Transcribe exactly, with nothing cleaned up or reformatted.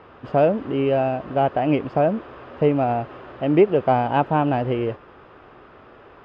sớm, đi ra trải nghiệm sớm. Khi mà em biết được à, a farm này thì